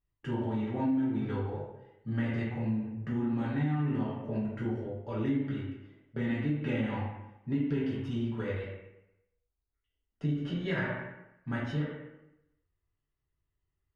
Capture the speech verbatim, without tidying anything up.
tuko i rwom me wi lobo mede kom dul ma ne olok kom tuko Olimpik bene gigeng'o ni pe giti kwede. Tic ki yat macek